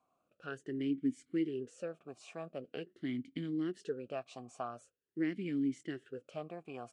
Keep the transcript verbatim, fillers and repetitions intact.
Pasta made with squid ink served with shrimp and eggplant in a lobster reduction sauce. Ravioli stuffed with tender veal